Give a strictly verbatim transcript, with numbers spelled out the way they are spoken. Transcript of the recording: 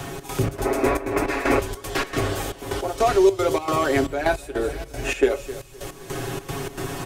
I want to talk a little bit about our ambassadorship.